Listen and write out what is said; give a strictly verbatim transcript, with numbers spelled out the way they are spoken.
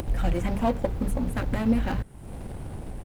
ขอดิฉันเข้าพบคุณสมศักดิ์ได้ไหมคะ